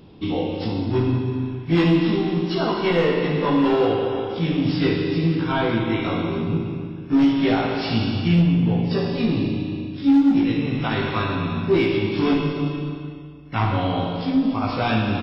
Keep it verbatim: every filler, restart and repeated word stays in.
无自问，原主照起电动路，金色展开地球轮，累夹千金莫接顶，九年大凡过初春。那么金华山。